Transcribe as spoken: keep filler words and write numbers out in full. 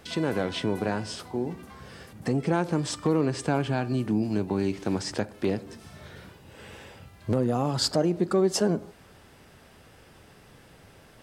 Ještě na dalším obrázku. Tenkrát tam skoro nestál žádný dům, nebo je jich tam asi tak pět? No já Starý Pikovice